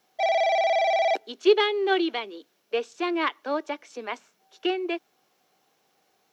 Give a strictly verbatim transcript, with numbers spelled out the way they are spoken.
いちばん乗り場に列車が到着します。危険です。